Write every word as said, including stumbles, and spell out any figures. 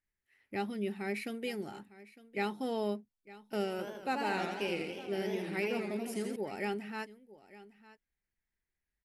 然后女孩生病了，然后呃，爸爸给了女孩一个红苹果，让她